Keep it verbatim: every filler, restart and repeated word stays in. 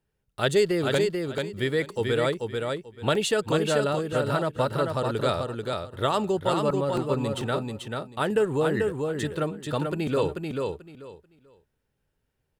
అజయ్ దేవగన్, వివేక్ ఒబెరాయ్, మనీషా కొయిరాలా ప్రధాన పాత్రధారులుగా రామ్ గోపాల్ వర్మ రూపొందించిన under world చిత్రం కంపెనీలో